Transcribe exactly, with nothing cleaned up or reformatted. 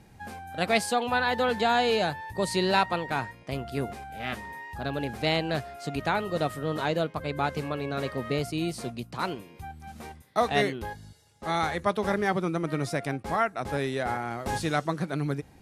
Request song man Idol Jai, Kusilapan Ka. Thank you. Ayan. Kada man ni Ben Sugitan. Good afternoon Idol. Pakibati man ni nanay ko Bessie Sugitan. Okay. And, uh, ipatukar mi abot naman doon na second part. At ay uh, Kusilapan Ka. Ano madi?